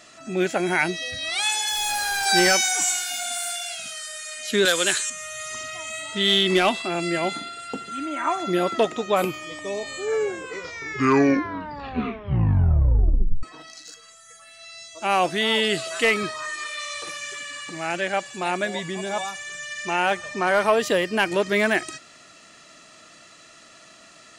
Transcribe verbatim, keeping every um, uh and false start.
มือสังหารนี่ครับชื่ออะไรวะเนี่ยพี่เหมียวอ่าเหมียวพี่เหมียวเหมียวตกทุกวันตกเดี๋ยวอ้าวพี่เก่งมาด้วยครับมาไม่มีบินนะครับมามาก็เขาเฉยหนักรถไปงั้นเนี่ย